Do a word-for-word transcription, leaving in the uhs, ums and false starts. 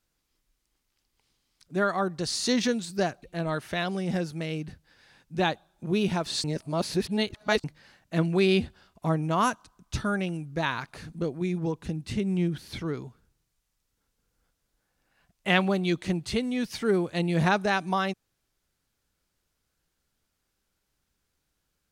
There are decisions that and our family has made that we have seen, and we are not turning back, but we will continue through. And when you continue through and you have that mind,